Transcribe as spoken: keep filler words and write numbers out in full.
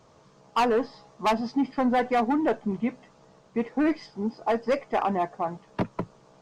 Alles, was es nicht schon seit Jahrhunderten gibt, wird höchstens als Sekte anerkannt.